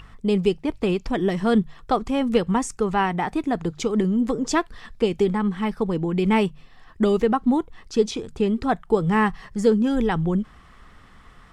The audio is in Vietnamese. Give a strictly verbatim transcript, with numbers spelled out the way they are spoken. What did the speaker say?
Nên việc tiếp tế thuận lợi hơn, cộng thêm việc Moscow đã thiết lập được chỗ đứng vững chắc kể từ năm hai không một bốn đến nay. Đối với Bakhmut, chiến chiến thuật của Nga dường như là muốn